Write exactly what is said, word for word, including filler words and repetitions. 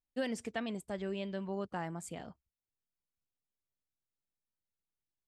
Y bueno, es que también está lloviendo en Bogotá demasiado.